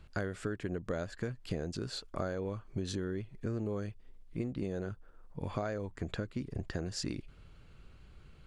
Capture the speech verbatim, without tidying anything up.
I refer to Nebraska, Kansas, Iowa, Missouri, Illinois, Indiana, Ohio, Kentucky, and Tennessee.